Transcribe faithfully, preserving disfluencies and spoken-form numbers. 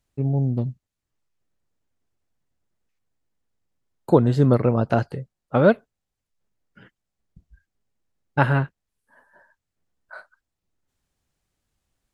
el mundo. Con ese me remataste. A ver. Ajá.